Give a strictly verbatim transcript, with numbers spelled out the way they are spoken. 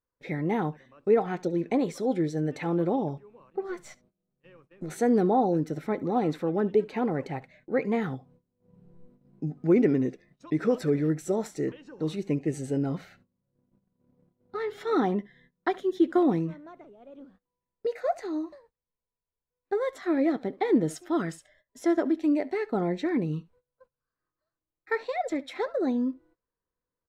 Here now, we don't have to leave any soldiers in the town at all. What? We'll send them all into the front lines for one big counterattack, right now. Wait a minute. Mikoto, you're exhausted. Don't you think this is enough? I'm fine. I can keep going. Mikoto! Let's hurry up and end this farce, so that we can get back on our journey. Her hands are trembling.